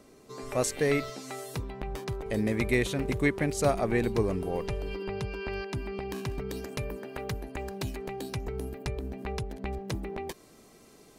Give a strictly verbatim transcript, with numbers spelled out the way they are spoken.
first aid, and navigation equipments are available on board.